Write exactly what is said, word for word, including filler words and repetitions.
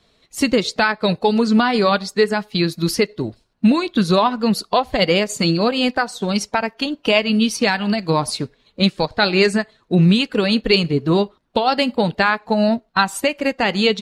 se destacam como os maiores desafios do setor. Muitos órgãos oferecem orientações para quem quer iniciar um negócio. Em Fortaleza, o microempreendedor podem contar com a Secretaria de